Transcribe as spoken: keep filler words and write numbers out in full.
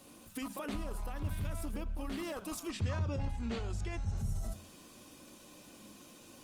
Wie verlierst, deine Fresse wird poliert, ist wie Sterbehilfen, es geht